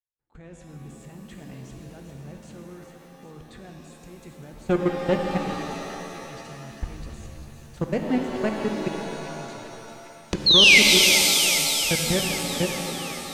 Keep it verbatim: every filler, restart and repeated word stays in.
Quest will be sent to an S P W web server or to a static web server that can H T M L pages. So let me explain this. The process is